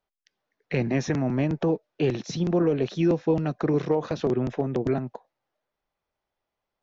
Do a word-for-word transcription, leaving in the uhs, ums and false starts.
En ese momento, el símbolo elegido fue una cruz roja sobre un fondo blanco.